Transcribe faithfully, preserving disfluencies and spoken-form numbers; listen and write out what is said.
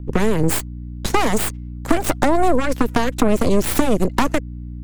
brands. Plus, Quint's only works with factories that use safe and ethical